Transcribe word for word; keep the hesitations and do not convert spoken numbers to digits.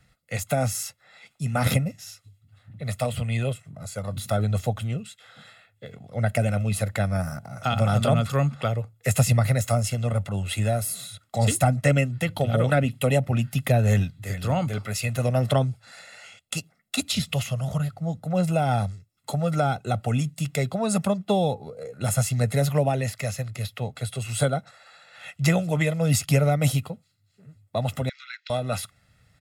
estas imágenes en Estados Unidos. Hace rato estaba viendo Fox News, eh, una cadena muy cercana a, a Donald, a Donald Trump. Trump. Claro. Estas imágenes estaban siendo reproducidas constantemente sí, como claro. una victoria política del, del, del presidente Donald Trump. Qué, qué chistoso, ¿no, Jorge? ¿Cómo, cómo es la... cómo es la, la política y cómo es de pronto las asimetrías globales que hacen que esto, que esto suceda? Llega un gobierno de izquierda a México, vamos poniéndole todas las